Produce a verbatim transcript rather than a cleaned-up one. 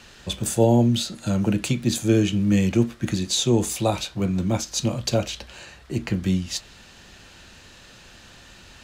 Performs. I'm going to keep this version made up because it's so flat when the mast's not attached, it can be